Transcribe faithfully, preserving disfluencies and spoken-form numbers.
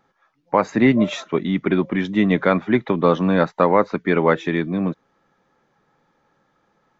Посредничество и предупреждение конфликтов должны оставаться первоочередным инструментом.